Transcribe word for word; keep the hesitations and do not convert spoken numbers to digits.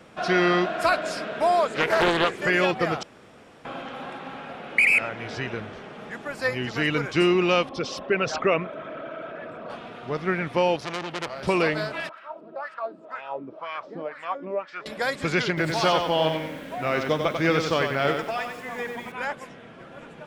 To touch, pause, get forward upfield, and, the and New Zealand. New Zealand do love to spin a scrum, whether it involves a little bit of pulling. On the far side, Mark Lawrence has positioned himself on. No, he's gone back to the other side now.